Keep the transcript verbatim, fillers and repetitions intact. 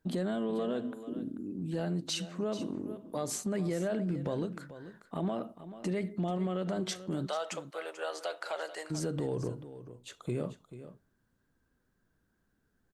Genel olarak yani çipura aslında yerel bir balık ama direkt Marmara'dan çıkmıyor. Daha çok böyle biraz daha Karadeniz'e doğru çıkıyor.